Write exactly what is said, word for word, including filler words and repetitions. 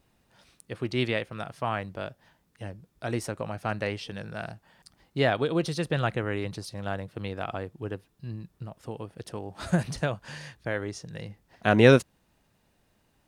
If we deviate from that, fine, but you know, at least I've got my foundation in there. Yeah, which has just been like a really interesting learning for me that I would have n- not thought of at all until very recently. And the other